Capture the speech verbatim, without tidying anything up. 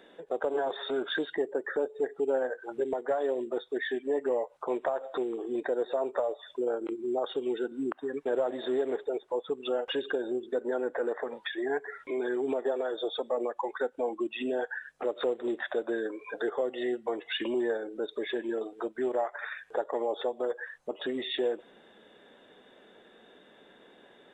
Natomiast wszystkie te kwestie, które wymagają bezpośredniego kontaktu interesanta z naszym urzędnikiem, realizujemy w ten sposób, że wszystko jest uzgadniane telefonicznie. Umawiana jest osoba na konkretną godzinę. Pracownik wtedy wychodzi bądź przyjmuje bezpośrednio do biura taką osobę. Oczywiście